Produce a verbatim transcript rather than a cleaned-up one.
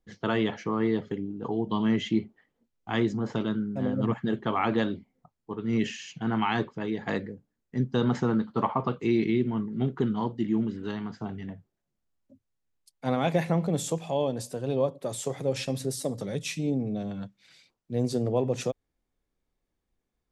استريح شوية في الأوضة ماشي، عايز مثلا تمام. نروح نركب عجل كورنيش، أنا معاك في أي حاجة. أنت مثلا اقتراحاتك إيه إيه من- ممكن نقضي اليوم إزاي مثلا هناك؟ انا معاك، احنا ممكن الصبح اه نستغل الوقت بتاع الصبح ده والشمس لسه ما طلعتش، ن- ننزل نبلبط شويه